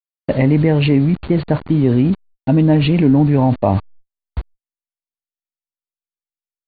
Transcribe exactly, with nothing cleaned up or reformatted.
Elle hébergeait huit pièces d'artillerie aménagées le long du rempart.